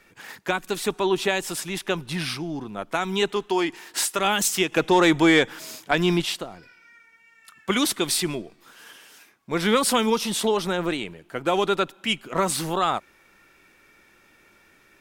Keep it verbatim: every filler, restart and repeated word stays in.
Как-то все получается слишком дежурно. Там нету той страсти, о которой бы они мечтали. Плюс ко всему, мы живем с вами в очень сложное время, когда вот этот пик разврата,